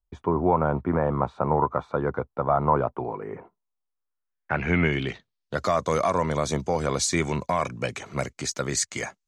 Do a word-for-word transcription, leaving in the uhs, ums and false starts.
istui huoneen pimeimmässä nurkassa jököttävään nojatuoliin. Hän hymyili ja kaatoi aromilasin pohjalle siivun Ardbeg-merkkistä viskiä.